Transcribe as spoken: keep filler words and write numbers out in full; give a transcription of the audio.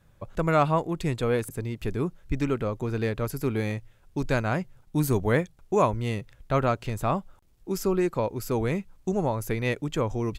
သမရဟောင်းဦးထင်ကျော်ရဲ့ဇနီးဖြစ်သူပြည်သူ့လွှတ်တော်ကိုယ်စားလှယ်ဒေါ်စုစုလွင်ဦးတန်းနိုင်ဦးစိုးပွဲဦးအောင်မြင့်ဒေါက်တာခင်ဆောင်ဦးစိုးလေးခေါ်ဦးစိုးဝင်းဦးမောင်မောင်စိန်နဲ့ဦးကျော်ဟိုးတို့